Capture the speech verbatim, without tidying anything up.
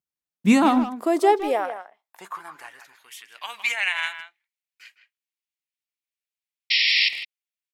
بیام. کجا بیام؟ فکر کنم دلتون خوش شده. آب بیارم؟